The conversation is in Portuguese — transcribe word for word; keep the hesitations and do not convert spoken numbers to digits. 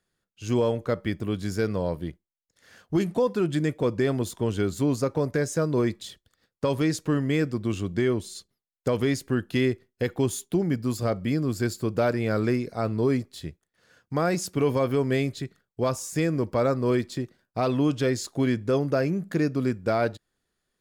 João capítulo dezenove. O encontro de Nicodemos com Jesus acontece à noite, talvez por medo dos judeus, talvez porque é costume dos rabinos estudarem a lei à noite, mas provavelmente o aceno para a noite alude à escuridão da incredulidade